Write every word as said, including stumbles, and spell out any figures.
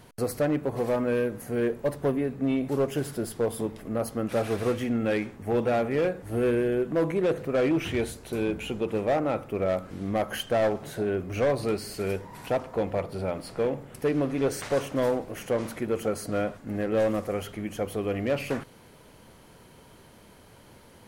Zostanie pochowany w odpowiedni, uroczysty sposób na cmentarzu w rodzinnej Włodawie, w mogile, która już jest przygotowana, która ma kształt brzozy z czapką partyzancką. W tej mogile spoczną szczątki doczesne Leona Taraszkiewicza, pseudonim Jaszczur.